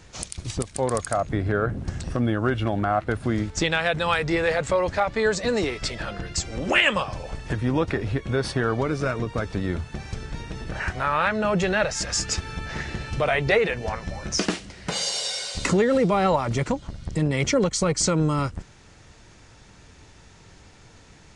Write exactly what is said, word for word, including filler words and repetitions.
This is a photocopy here from the original map. If we see, and I had no idea they had photocopiers in the eighteen hundreds. Whammo! If you look at he this here, what does that look like to you? Now, I'm no geneticist, but I dated one once. Clearly biological in nature. Looks like some uh,